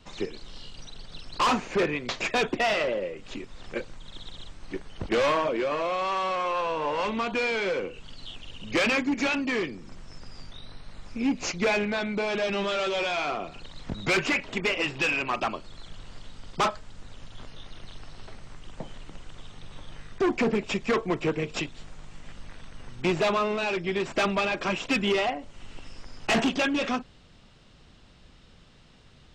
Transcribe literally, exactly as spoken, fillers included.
Aferin. Aferin köpek! Yo yo olmadı! Gene gücendin! Hiç gelmem böyle numaralara! Böcek gibi ezdiririm adamı! Bak! Bu köpekçik yok mu köpekçik? Bir zamanlar Gülistan bana kaçtı diye... ...erkeklenmeye kalk...